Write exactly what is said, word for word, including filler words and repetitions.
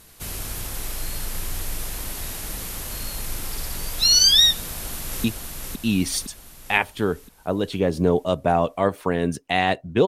East after I let you guys know about our friends at Built